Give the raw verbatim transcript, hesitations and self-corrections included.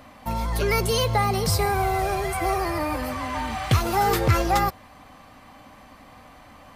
Tu me dis pas les choses, non. Allô, allô.